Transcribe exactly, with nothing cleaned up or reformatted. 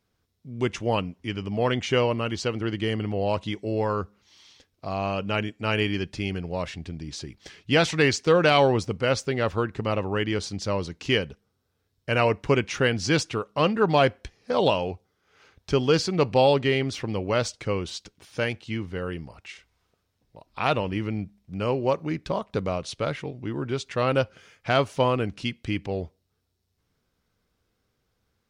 which one? Either the morning show on ninety-seven point three The Game in Milwaukee or uh, nine eighty The Team in Washington, D C Yesterday's third hour was the best thing I've heard come out of a radio since I was a kid. And I would put a transistor under my pillow to listen to ball games from the West Coast. Thank you very much. Well, I don't even know what we talked about special. We were just trying to have fun and keep people